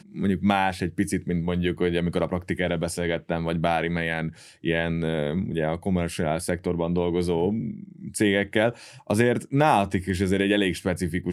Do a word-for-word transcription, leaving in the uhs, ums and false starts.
mondjuk más egy picit, mint mondjuk, hogy amikor a praktikerrel beszélgettem, vagy bármilyen ilyen ugye a commercial szektorban dolgozó cégekkel, azért nálatik is azért egy elég specifikus